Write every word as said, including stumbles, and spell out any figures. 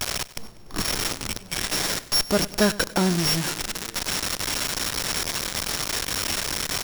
спартак анжи.